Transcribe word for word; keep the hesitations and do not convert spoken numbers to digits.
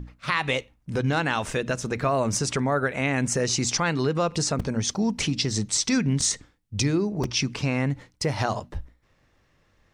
habit, the nun outfit, that's what they call them. Sister Margaret Ann says she's trying to live up to something her school teaches its students. Do what you can to help.